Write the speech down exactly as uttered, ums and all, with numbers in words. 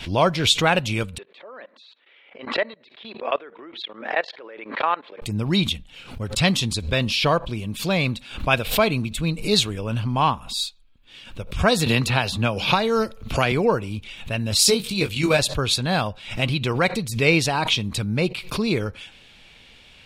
larger strategy of deterrence intended to keep other groups from escalating conflict in the region, where tensions have been sharply inflamed by the fighting between Israel and Hamas. The president has no higher priority than the safety of U S personnel, and he directed today's action to make clear